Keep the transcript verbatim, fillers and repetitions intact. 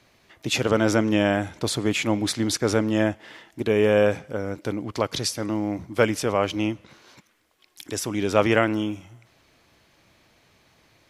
Ty červené země, to jsou většinou muslimské země, kde je ten útlak křesťanů velice vážný, kde jsou lidé zavíraní,